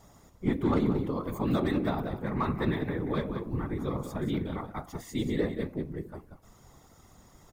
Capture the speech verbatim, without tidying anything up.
Il tuo aiuto è fondamentale per mantenere il web una risorsa libera, accessibile e pubblica.